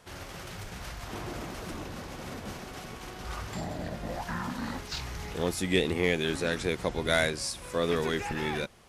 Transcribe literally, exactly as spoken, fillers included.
Once you get in here, there's actually a couple guys further away from you that